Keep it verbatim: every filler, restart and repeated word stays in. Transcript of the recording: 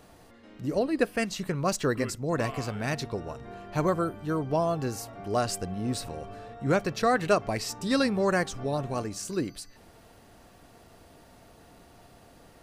The only defense you can muster against Mordek is a magical one. However, your wand is less than useful. You have to charge it up by stealing Mordek's wand while he sleeps.